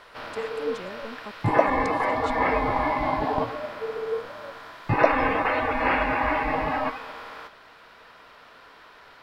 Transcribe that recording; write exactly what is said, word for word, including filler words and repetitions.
Jack and Jill went up the hill to fetch her.